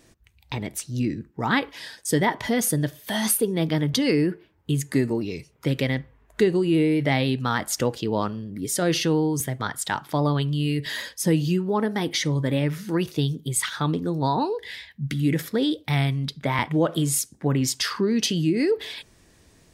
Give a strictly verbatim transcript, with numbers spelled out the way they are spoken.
and it's you, right? So that person, the first thing they're going to do is Google you. They're going to Google you. They might stalk you on your socials. They might start following you. So you want to make sure that everything is humming along beautifully and that what is what is true to you